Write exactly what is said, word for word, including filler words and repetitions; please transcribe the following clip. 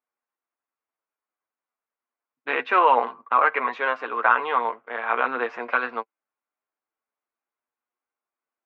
De hecho, ahora que mencionas el uranio, eh, hablando de centrales